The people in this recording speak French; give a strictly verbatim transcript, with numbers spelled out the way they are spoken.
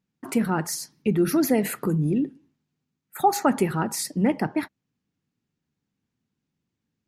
Terrats et de Joseph Conil, François Terrats naît à Perpignan.